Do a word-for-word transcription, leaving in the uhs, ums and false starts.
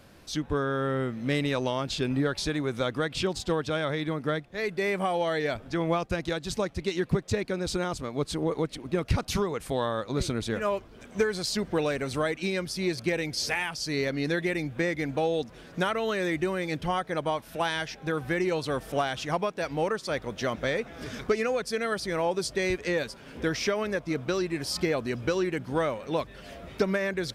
Super Mania launch in New York City with uh, Greg Schultz, Storage I O. How you doing, Greg? Hey, Dave. How are you? Doing well, thank you. I'd just like to get your quick take on this announcement. What's what? what you know, cut through it for our listeners here. You know, there's a superlatives, right? E M C is getting sassy. I mean, they're getting big and bold. Not only are they doing and talking about Flash, their videos are flashy. How about that motorcycle jump, eh? But you know what's interesting in all this, Dave, is they're showing that the ability to scale, the ability to grow. Look, demand is